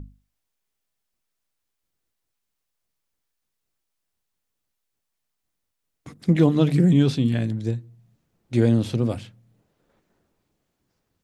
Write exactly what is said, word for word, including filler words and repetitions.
Çünkü onlara güveniyorsun yani bir de. Güven unsuru var.